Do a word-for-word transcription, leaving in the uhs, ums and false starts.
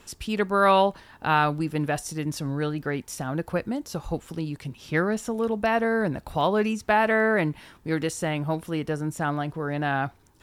Peterborough, uh, we've invested in some really great sound equipment. So hopefully you can hear us a little better and the quality's better. And we were just saying, hopefully it doesn't sound like we're in a